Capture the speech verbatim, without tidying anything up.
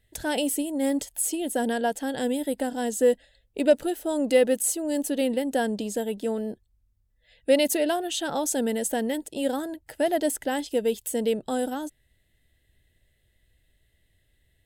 Traisi nennt Ziel seiner Lateinamerika-Reise Überprüfung der Beziehungen zu den Ländern dieser Region. Venezuelanischer Außenminister nennt Iran Quelle des Gleichgewichts in dem Eurasien.